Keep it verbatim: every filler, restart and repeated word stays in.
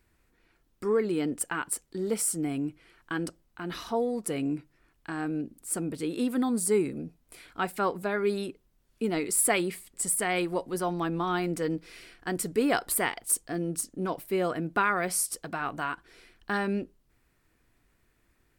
brilliant at listening and and holding um, somebody, even on Zoom. I felt very, you know, safe to say what was on my mind and and to be upset and not feel embarrassed about that. Um,